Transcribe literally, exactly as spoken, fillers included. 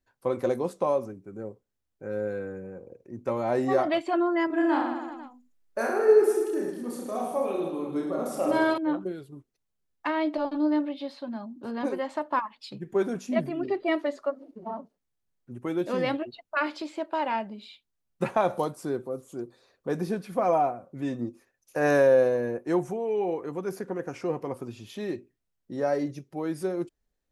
falando que ela é gostosa, entendeu? É, então, aí. Não, a- desse eu não lembro, não. É esse que, que você tava falando, do, do embaraçado. Não, É o não. mesmo. Ah, então eu não lembro disso, não. Eu lembro dessa parte. Depois eu te Já tem muito envio. tempo esse comercial. Depois eu te Eu lembro envio. de partes separadas. Ah, pode ser, pode ser. Mas deixa eu te falar, Vini. É, eu vou, eu vou descer com a minha cachorra para ela fazer xixi. E aí depois eu